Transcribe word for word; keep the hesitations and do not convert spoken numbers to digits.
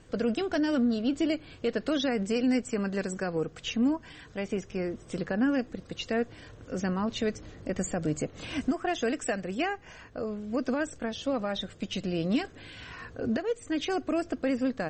По другим каналам не видели. Это тоже отдельная тема для разговора. Почему российские телеканалы предпочитают замалчивать это событие? Ну, хорошо, Александр, я вот вас спрошу о ваших впечатлениях. Давайте сначала просто по результатам.